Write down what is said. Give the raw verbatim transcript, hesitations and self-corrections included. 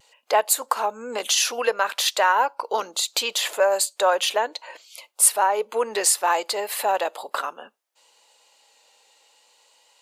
Dazu kommen mit Schule macht stark und Teach First Deutschland zwei bundesweite Förderprogramme.